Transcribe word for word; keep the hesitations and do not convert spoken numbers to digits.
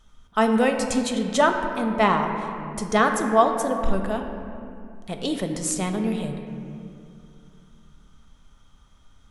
I'm going to teach you to jump and bow, to dance a waltz and a polka, and even to stand on your head.